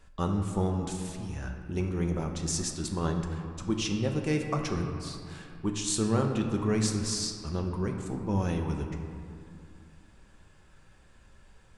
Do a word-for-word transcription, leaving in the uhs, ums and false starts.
unformed fear lingering about his sister's mind, to which she never gave utterance, which surrounded the graceless and ungrateful boy with a